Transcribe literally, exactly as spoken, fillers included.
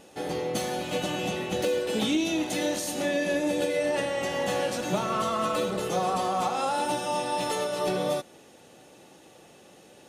You just smooth your hands upon the floor.